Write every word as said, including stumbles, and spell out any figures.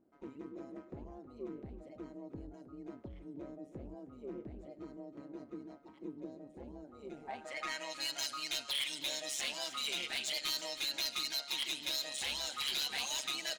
Ele mano come, vai cê tá movendo as mina, os mano some. Vai cê tá movendo as mina, os mano some. Vai cê tá movendo as mina, os mano some. Vai cê tá movendo as mina, os mano some. Vai as mina